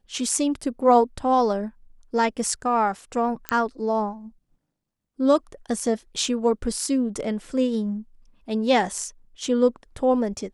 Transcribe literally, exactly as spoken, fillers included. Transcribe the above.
She seemed to grow taller, like a scarf drawn out long. Looked as if she were pursued and fleeing, and yes, she looked tormented.